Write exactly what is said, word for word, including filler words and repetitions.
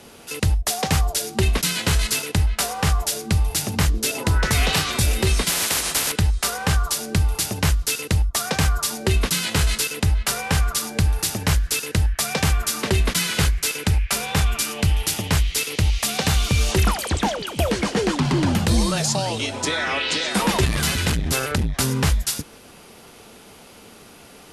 Get down, down.